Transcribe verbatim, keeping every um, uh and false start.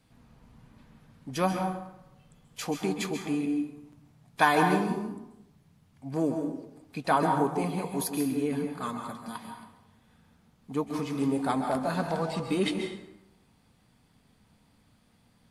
जो है छोटी छोटी टाइनी वो कीटाणु होते हैं उसके लिए हम काम करता है, जो खुजली में काम करता है। बहुत ही बेस्ट